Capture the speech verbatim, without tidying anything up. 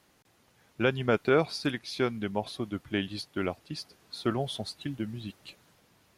L'animateur sélectionne des morceaux de playlist de l'artiste selon son style de musique.